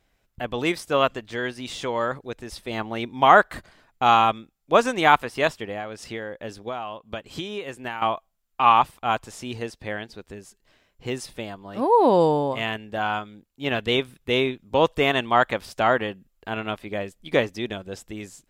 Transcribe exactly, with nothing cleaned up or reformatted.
I believe still at the Jersey Shore with his family. Mark um, was in the office yesterday. I was here as well, but he is now off uh, to see his parents with his his family. Oh, and um, you know they've they both Dan and Mark have started. I don't know if you guys you guys do know this. These